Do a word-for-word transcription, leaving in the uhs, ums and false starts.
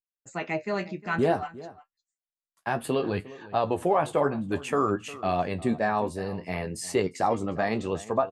It's like, I feel like you've gone through a lot. Yeah. Absolutely. Uh, before I started the church uh, in two thousand six, I was an evangelist for about